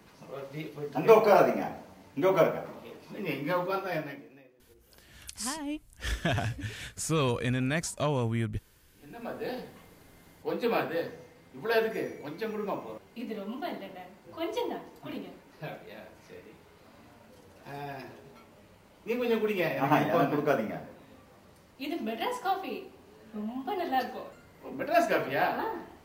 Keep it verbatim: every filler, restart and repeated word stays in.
அங்க உட்காராதீங்க, இங்க உட்காருங்க. இங்க உட்கார்ந்தா என்ன? Hi. So in the next hour we will be. என்னமா இது? கொஞ்சமா இது? இவ்வளவு இருக்கு. கொஞ்சம் குடுமா போ. இது ரொம்ப இல்லடா. கொஞ்சம் தான் குடிங்க. அப்படியே சரி. நீ கொஞ்சம் குடிங்க. எனக்கு கொடுக்காதீங்க. இது மெட்ராஸ் காபி. ரொம்ப நல்லா இருக்கும். மெட்ராஸ் காபியா?